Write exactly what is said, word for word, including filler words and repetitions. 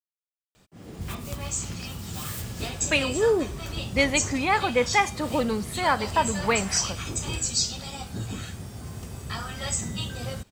Pérou, des écuyères détestent renoncer à des tas de goinfres.